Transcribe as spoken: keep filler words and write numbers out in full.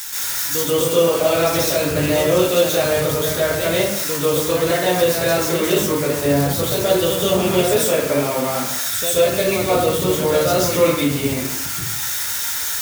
दोस्तों अगर आप इस चैनल पर नए हो तो चैनल को सब्सक्राइब करें। दोस्तों बिना टाइम वेस्ट करे हम वीडियो शुरू करते हैं। सबसे पहले दोस्तों हमको इसे स्वाइप करना होगा। स्वाइप करने के बाद दोस्तों थोड़ा सा स्क्रॉल कीजिए।